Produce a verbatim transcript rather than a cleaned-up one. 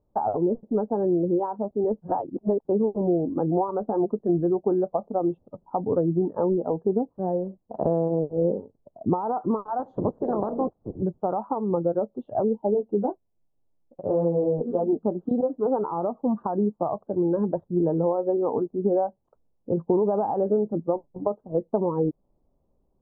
او ناس مثلا اللي هي عارفه، في ناس بعيده فيهم ومجموعه مثلا ممكن تنزلوا كل فتره، مش اصحاب قريبين قوي او كده. ايوه آه ما ما اعرفش. بصي انا برضه بصراحه ما جربتش قوي حاجه كده. آه يعني كان في ناس مثلا اعرفهم حريصه اكتر منها بخيله، اللي هو زي ما قلتي كده الخروجه بقى لازم تتظبط في حته معينه.